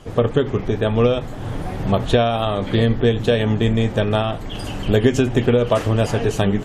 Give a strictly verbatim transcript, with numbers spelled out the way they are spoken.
Perfect होते. त्यामुळं मागच्या पी एम पी एलच्या एम डीनी त्यांना लगेचच तिकडं पाठवण्यासाठी सांगितलं.